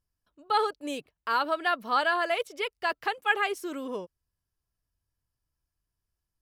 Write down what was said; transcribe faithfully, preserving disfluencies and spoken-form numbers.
बहुत नीक! आब हमरा भऽ रहल अछि जे कखन पढ़ाई शुरू हो।